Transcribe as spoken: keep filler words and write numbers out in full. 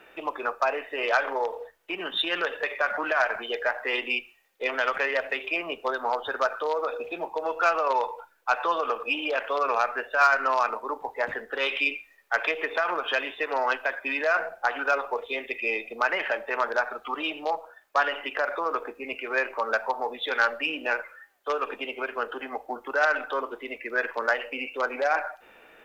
Decimos que nos parece algo, tiene un cielo espectacular Villa Castelli, es una localidad pequeña y podemos observar todo. Hemos convocado a todos los guías, a todos los artesanos, a los grupos que hacen trekking, a que este sábado realicemos esta actividad, ayudados por gente que, que maneja el tema del astroturismo. Van a explicar todo lo que tiene que ver con la cosmovisión andina, todo lo que tiene que ver con el turismo cultural, todo lo que tiene que ver con la espiritualidad.